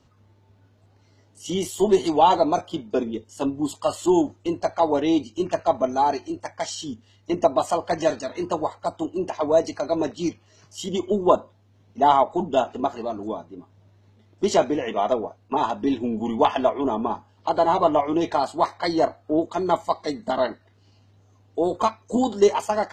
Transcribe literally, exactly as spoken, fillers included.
si subaxi waaga markii bariye sambuus qasoow inta ka wareeji inta ka balaari inta ka shii inta basal ka jarjar inta wax ka tun inta xawaaji kaga majiir sidii u wad ilaaha ku dhaartay maqriba lagu aadima bisha bil cibaada waa ma aha bil hunguri wax la cuna ma hadana haba la cunay kaas wax ka yar oo ka nafaqay daran oo ka quud leh asaga